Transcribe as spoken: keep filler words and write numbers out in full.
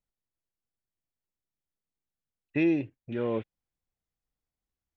Sí, yo